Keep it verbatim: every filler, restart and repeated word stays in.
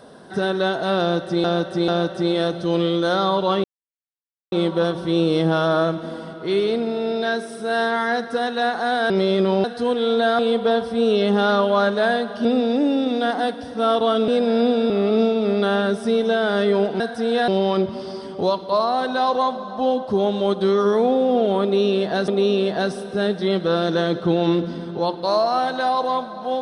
لآتية لا ريب فيها إن الساعة لآمنة لا ريب فيها ولكن أكثر الناس لا يؤمنون وقال ربكم ادعوني أستجب لكم وقال ربكم